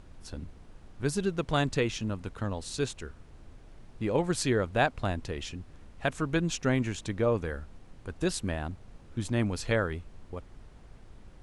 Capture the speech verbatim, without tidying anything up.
visited the plantation of the colonel's sister. The overseer of that plantation had forbidden strangers to go there, but this man, whose name was Harry,